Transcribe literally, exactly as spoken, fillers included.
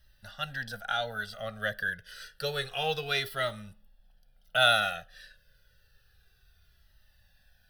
hundreds of hours on record, going all the way from uh,